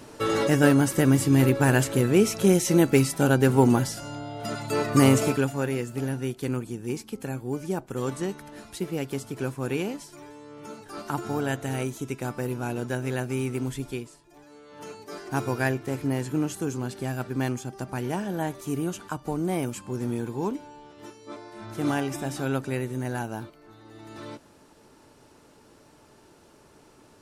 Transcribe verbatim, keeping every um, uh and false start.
Εδώ είμαστε μεσημέρι Παρασκευής και συνεπείς το ραντεβού μας. Νέες κυκλοφορίες, δηλαδή καινούργιοι δίσκοι, τραγούδια, project, ψηφιακές κυκλοφορίες, από όλα τα ηχητικά περιβάλλοντα, δηλαδή είδη μουσικής. Από καλλιτέχνες γνωστούς μας και αγαπημένους από τα παλιά, αλλά κυρίως από νέους που δημιουργούν και μάλιστα σε ολόκληρη την Ελλάδα.